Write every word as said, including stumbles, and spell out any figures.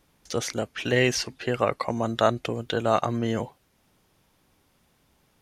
Estas la plej supera komandanto de la armeo.